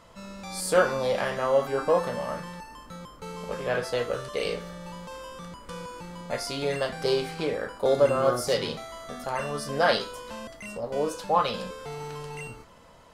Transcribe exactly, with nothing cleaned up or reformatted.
Certainly, I know of your Pokemon. What do you gotta say about Dave? I see you met Dave here, Goldenrod City. The time was night. His level was twenty.